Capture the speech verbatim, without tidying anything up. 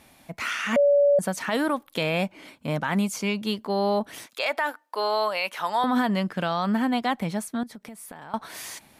다 그래서 자유롭게 예, 많이 즐기고 깨닫고 예, 경험하는 그런 한 해가 되셨으면 좋겠어요.